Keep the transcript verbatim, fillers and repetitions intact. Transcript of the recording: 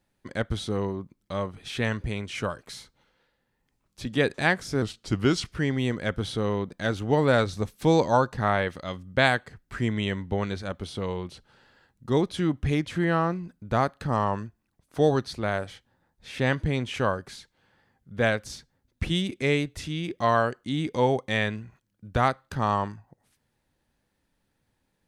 episode of Champagne Sharks. To get access to this premium episode, as well as the full archive of back premium bonus episodes, go to patreon.com forward slash Champagne Sharks. That's P-A-T-R-E-O-N dot com